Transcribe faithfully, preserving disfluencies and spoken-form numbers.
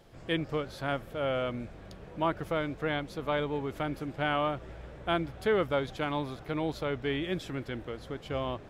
inputs have um, microphone preamps available with phantom power, and two of those channels can also be instrument inputs, which are